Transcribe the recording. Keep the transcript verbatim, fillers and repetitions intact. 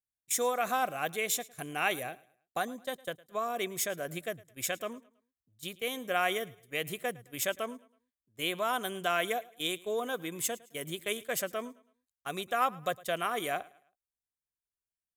किशोरः राजेशखन्नाय पञ्चचत्वारिंशदधिकद्विशतं, जितेन्द्राय द्व्यधिकद्विशतं, देवानन्दाय एकोनविंशत्यधिकैकशतं, अमिताभ्बच्चनाय